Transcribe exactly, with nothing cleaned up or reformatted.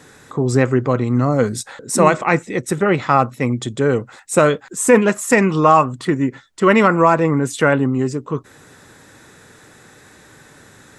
everybody knows. So mm. I, I, it's a very hard thing to do. So send let's send love to the to anyone writing an Australian musical.